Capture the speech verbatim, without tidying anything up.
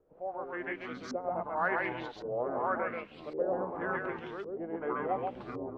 Former Phoenix is down the right. Getting a